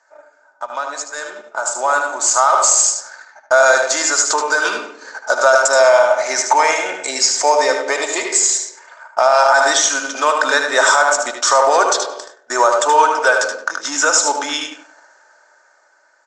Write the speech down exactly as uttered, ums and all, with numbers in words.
amongst them as one who serves. Uh, Jesus told them that uh, his going is for their benefits, uh, and they should not let their hearts be troubled. They were told that Jesus will be